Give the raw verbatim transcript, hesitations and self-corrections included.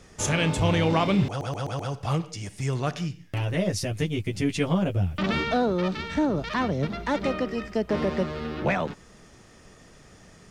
San Antonio, Robin? Well, well, well, well, well, Punk, do you feel lucky? Now there's something you can toot your horn about. Oh, oh, Olive. Uh, g- g- g- g- g- g- well...